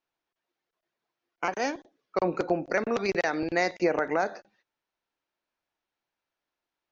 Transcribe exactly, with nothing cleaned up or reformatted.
Ara, com que comprem l'aviram net i arreglat